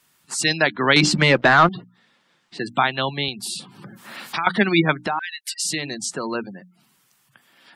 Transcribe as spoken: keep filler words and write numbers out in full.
sin that grace may abound? He says, by no means. How can we have died into sin and still live in it?